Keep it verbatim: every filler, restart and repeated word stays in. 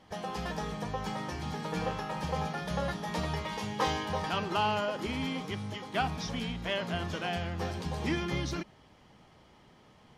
Now laddie, if you've got sweet hair and an iron, you'll easily